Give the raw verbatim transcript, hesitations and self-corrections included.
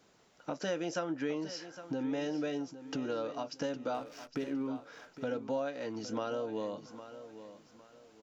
After having some drinks, the man went to the upstairs bedroom where the boy and his mother were.